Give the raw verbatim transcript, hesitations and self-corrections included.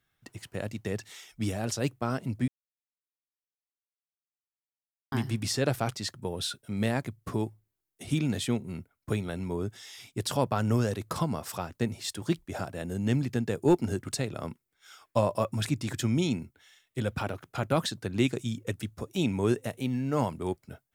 ekspert i dat. Vi er altså ikke bare en by. Vi, vi, vi sætter faktisk vores mærke på hele nationen på en eller anden måde. Jeg tror bare, noget af det kommer fra den historik, vi har dernede, nemlig den der åbenhed, du taler om. Og, og måske dikotomien, eller paradokset, der ligger i, at vi på en måde er enormt åbne.